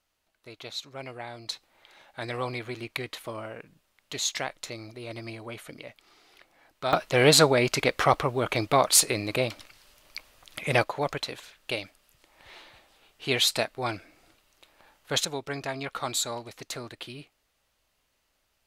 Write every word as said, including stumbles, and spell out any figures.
They just run around and they're only really good for distracting the enemy away from you. But there is a way to get proper working bots in the game, in a cooperative game. Here's step one. First of all, bring down your console with the tilde key.